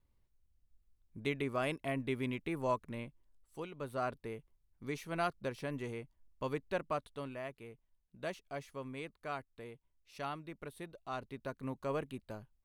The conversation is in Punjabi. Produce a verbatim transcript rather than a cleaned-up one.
ਦਿ ਡਿਵਾਈਨ ਐਂਡ ਡਿਵਿਨਿਟੀ ਵਾਕ ਨੇ ਫੁੱਲ ਬਜ਼ਾਰ ਤੇ ਵਿਸ਼ਵਨਾਥ ਦਰਸ਼ਨ ਜਿਹੇ ਪਵਿੱਤਰ ਪਥ ਤੋਂ ਲੈ ਕੇ ਦਸ਼ਅਸ਼ਵਮੇਧ ਘਾਟ ਤੇ ਸ਼ਾਮ ਦੀ ਪ੍ਰਸਿੱਧ ਆਰਤੀ ਤੱਕ ਨੂੰ ਕਵਰ ਕੀਤਾ।